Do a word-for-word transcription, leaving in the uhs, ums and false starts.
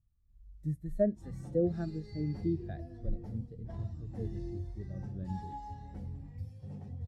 Does the sensor still have the same defects when it comes to interoperability with other vendors?